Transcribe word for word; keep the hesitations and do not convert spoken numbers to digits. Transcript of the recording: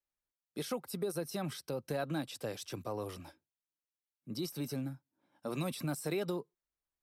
Пишу к тебе за тем, что ты одна читаешь, чем положено. Действительно, в ночь на среду